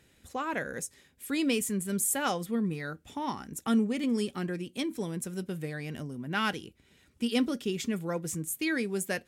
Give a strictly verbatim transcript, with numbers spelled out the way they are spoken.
plotters. Freemasons themselves were mere pawns, unwittingly under the influence of the Bavarian Illuminati. The implication of Robeson's theory was that